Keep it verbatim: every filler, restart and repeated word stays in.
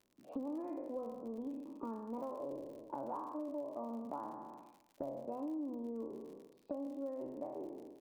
Hammered was released on Metal Ace, a rock label owned by the then new Sanctuary Records.